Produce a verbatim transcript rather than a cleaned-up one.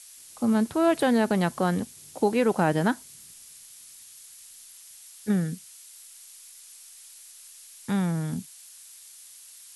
그러면 토요일 저녁은 약간 고기로 가야 되나? 응, 응.